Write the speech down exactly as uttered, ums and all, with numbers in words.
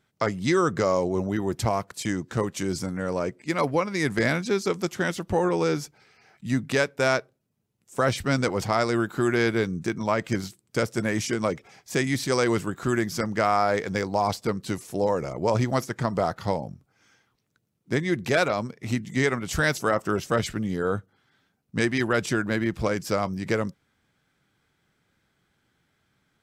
a year ago when we would talk to coaches and they're like, you know, one of the advantages of the transfer portal is you get that freshman that was highly recruited and didn't like his destination. Like say U C L A was recruiting some guy and they lost him to Florida. Well, he wants to come back home. Then you'd get him. He'd get him to transfer after his freshman year. Maybe he redshirted, maybe he played some. You get him